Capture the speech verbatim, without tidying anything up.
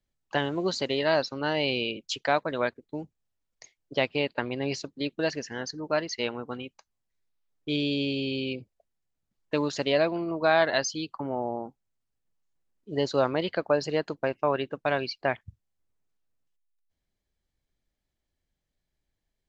También me gustaría ir a la zona de Chicago, al igual que tú, ya que también he visto películas que están en ese lugar y se ve muy bonito. ¿Y te gustaría ir a algún lugar así como de Sudamérica? ¿Cuál sería tu país favorito para visitar?